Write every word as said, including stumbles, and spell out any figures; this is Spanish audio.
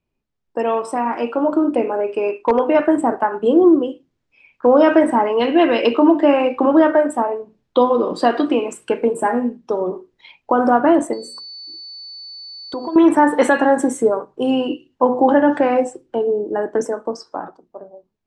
Pero, o sea, es como que un tema de que, ¿cómo voy a pensar también en mí? ¿Cómo voy a pensar en el bebé? Es como que, ¿cómo voy a pensar en todo? O sea, tú tienes que pensar en todo. Cuando a veces tú comienzas esa transición y ocurre lo que es el- la depresión postparto, por ejemplo.